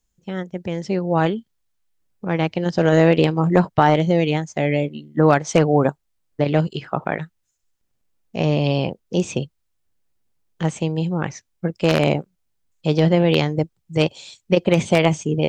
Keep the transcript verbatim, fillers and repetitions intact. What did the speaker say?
Efectivamente pienso igual, ¿verdad? Que nosotros deberíamos, los padres deberían ser el lugar seguro de los hijos, ¿verdad? Eh, y sí, así mismo es, porque ellos deberían de, de- de crecer así,